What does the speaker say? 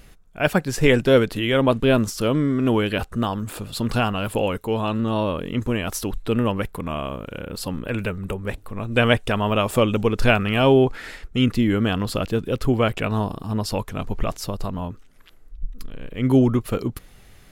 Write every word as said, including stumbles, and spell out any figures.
Jag är faktiskt helt övertygad om att Brännström nog är rätt namn för, som tränare för A I K. Han har imponerat stort under de veckorna, som, eller de, de veckorna, den veckan man var där och följde både träningar och med intervjuer med honom. Så att jag, jag tror verkligen han har, han har sakerna på plats så att han har en god uppför, upp,